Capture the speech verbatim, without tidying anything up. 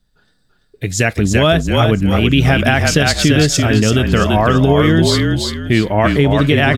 exactly, exactly what, what I would maybe, maybe have, have access, access to this. To I know that there are lawyers, lawyers who are able to get access,